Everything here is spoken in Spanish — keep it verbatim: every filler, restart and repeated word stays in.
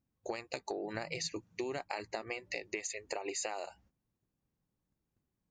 cuenta con una estructura altamente descentralizada.